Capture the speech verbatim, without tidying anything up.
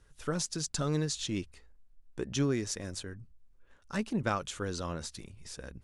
thrust his tongue in his cheek. But Julius answered, "I can vouch for his honesty," he said.